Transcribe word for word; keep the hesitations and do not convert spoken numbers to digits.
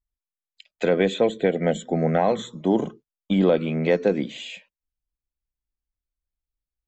Travessa els termes comunals d'Ur i la Guingueta d'Ix.